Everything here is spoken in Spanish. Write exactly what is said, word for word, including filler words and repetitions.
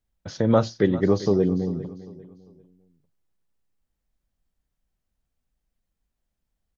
Café más peligroso del mundo.